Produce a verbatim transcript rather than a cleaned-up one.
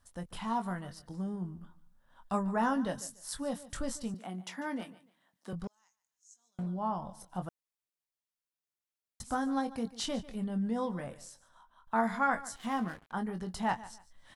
the cavernous gloom. Around us, swift twisting and turning, the black sullen walls of a spun like a chip in a mill race, our hearts hammered under the test.